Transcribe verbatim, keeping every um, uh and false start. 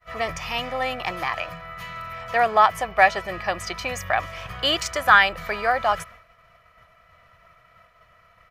prevent tangling and matting. There are lots of brushes and combs to choose from, each designed for your dog's